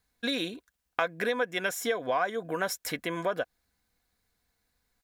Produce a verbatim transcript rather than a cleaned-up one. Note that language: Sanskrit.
ली, अग्रिमदिनस्य वायुगुणस्थितिं वद।